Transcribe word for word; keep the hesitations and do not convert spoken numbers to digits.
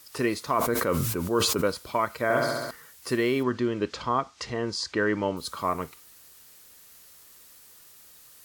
today's topic of the Worst the Best podcast. Today we're doing the top ten scary moments caught on